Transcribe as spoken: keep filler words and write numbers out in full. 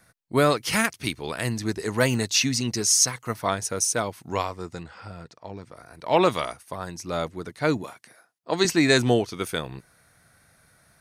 Well, Cat People ends with Irena choosing to sacrifice herself rather than hurt Oliver, and Oliver finds love with a co-worker. Obviously, there's more to the film.